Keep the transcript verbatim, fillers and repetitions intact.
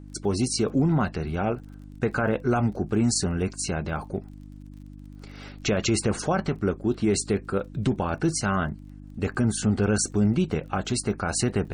dispoziție un material pe care l-am cuprins în lecția de acum. Ceea ce este foarte plăcut este că, după atâția ani de când sunt răspândite aceste casete pe